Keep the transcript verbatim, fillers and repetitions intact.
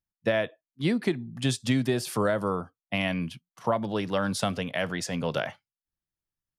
that you could just do this forever and probably learn something every single day.